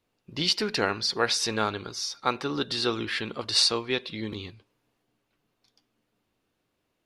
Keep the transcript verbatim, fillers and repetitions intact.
These two terms were synonymous until the dissolution of the Soviet Union.